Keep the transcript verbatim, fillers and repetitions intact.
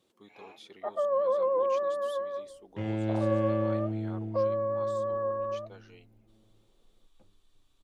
испытывать серьезную озабоченность в связи с угрозой, создаваемой оружием массового уничтожения.